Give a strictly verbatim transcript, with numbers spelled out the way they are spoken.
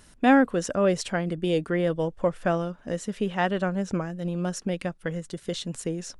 Merrick was always trying to be agreeable, poor fellow, as if he had it on his mind that he must make up for his deficiencies.